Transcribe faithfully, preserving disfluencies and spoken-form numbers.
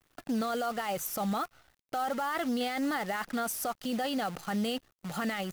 नलगाएसम्म तरबार म्यानमा राख्न सकिँदैन भन्ने भनाइ